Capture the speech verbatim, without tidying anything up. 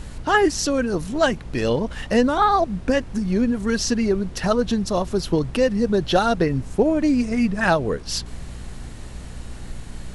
I sort of like Bill, and I'll bet the University of Intelligence office will get him a job in forty-eight hours.